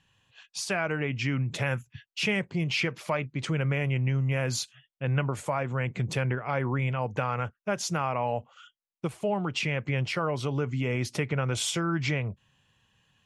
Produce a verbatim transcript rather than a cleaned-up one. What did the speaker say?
Saturday, June tenth, championship fight between Amanda Nunes and number five ranked contender Irene Aldana. That's not all. The former champion Charles Olivier is taking on the surging